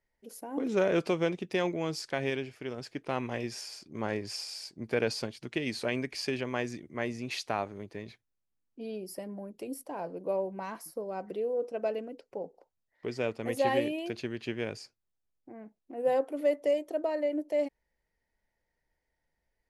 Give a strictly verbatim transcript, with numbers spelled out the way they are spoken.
sabe? Pois é, eu tô vendo que tem algumas carreiras de freelance que tá mais, mais interessante do que isso, ainda que seja mais, mais instável, entende? Isso é muito instável. Igual março, abril, eu trabalhei muito pouco. Pois é, eu também Mas tive, eu aí, tive, tive essa. hum, mas aí eu aproveitei e trabalhei no terreno.